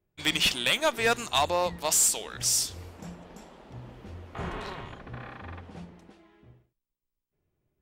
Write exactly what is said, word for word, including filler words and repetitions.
Ein wenig länger werden, aber was soll's.